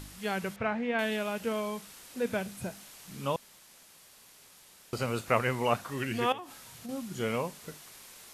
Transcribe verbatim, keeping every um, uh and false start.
jela do Prahy a jela do Liberce. No, to jsem ve správném vlaku, když no. Dobře, no, tak